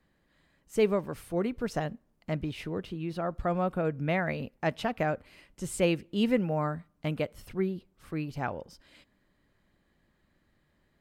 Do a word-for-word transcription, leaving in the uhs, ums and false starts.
Save over forty percent and be sure to use our promo code MARY at checkout to save even more and get three free towels.